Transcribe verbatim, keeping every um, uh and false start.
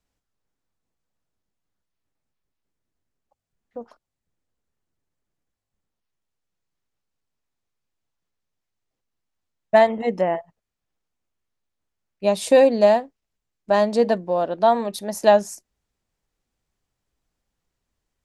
Çok bence de. Ya şöyle, bence de bu arada, ama mesela